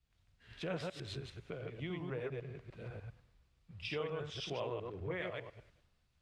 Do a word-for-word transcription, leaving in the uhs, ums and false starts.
just as if uh, you read that uh, Jonah swallowed the whale,